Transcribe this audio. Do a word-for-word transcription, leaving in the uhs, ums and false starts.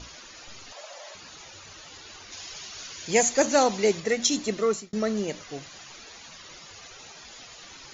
Я сказал, блядь, дрочить и бросить монетку.